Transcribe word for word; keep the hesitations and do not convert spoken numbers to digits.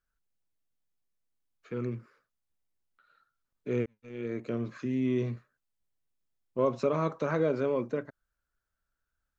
فيلم. إيه إيه كان في. هو بصراحة أكتر حاجة زي ما قلت لك